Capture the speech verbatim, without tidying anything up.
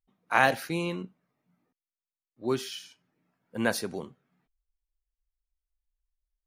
عارفين وش الناس يبون.